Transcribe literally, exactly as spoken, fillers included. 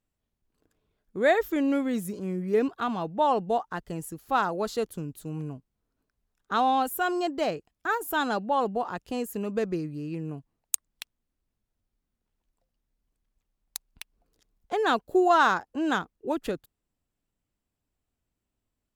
Referee no ridzi nhwiem ama bɔɔl bɔ akansifo a wɔhyɛ tuntum no. Anwɔnwasɛm nye dɛ ansa na bɔɔl bɔ akansi no bɛba awiei no, ɛna kuw a na wotwa